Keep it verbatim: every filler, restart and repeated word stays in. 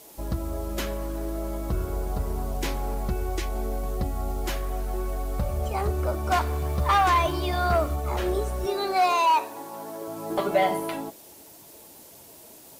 Coco, how are you? I miss you. All the best.